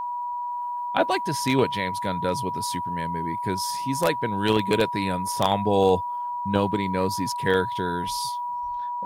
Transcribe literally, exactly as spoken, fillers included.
I'd like to see what James Gunn does with the Superman movie, because he's like been really good at the ensemble. Nobody knows these characters.